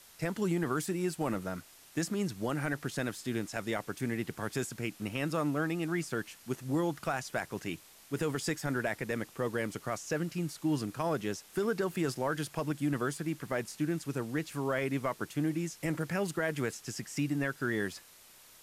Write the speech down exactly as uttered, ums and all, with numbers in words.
Temple University is one of them. This means one hundred percent of students have the opportunity to participate in hands-on learning and research with world-class faculty. With over six hundred academic programs across seventeen schools and colleges, Philadelphia's largest public university provides students with a rich variety of opportunities and propels graduates to succeed in their careers.